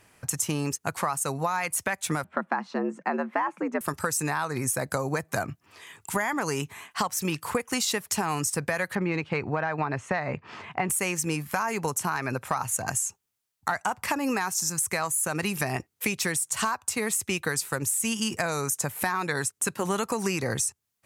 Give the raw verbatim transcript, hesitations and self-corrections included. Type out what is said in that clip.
to teams across a wide spectrum of professions and the vastly different personalities that go with them. Grammarly helps me quickly shift tones to better communicate what I want to say and saves me valuable time in the process. Our upcoming Masters of Scale Summit event features top-tier speakers from C E Os to founders to political leaders.